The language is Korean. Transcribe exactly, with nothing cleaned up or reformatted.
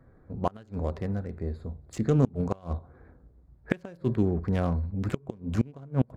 많아진 것 같아, 옛날에 비해서. 지금은 뭔가 회사에서도 그냥 무조건 누군가 한 명